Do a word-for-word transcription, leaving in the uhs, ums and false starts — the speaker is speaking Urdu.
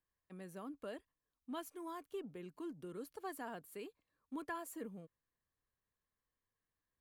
ایمیزون پر مصنوعات کی بالکل درست وضاحت سے متاثر ہوں۔